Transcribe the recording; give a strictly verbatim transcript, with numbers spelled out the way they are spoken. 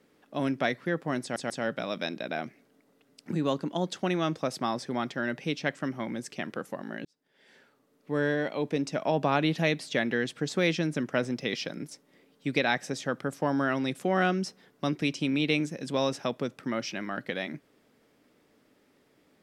Owned by queer porn star Bella Vendetta. We welcome all twenty-one plus models who want to earn a paycheck from home as camp performers. We're open to all body types, genders, persuasions, and presentations. You get access to our performer-only forums, monthly team meetings, as well as help with promotion and marketing.